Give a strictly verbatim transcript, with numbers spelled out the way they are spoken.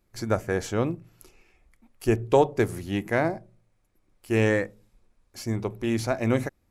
εξήντα θέσεων και τότε βγήκα και συνειδητοποίησα, ενώ είχα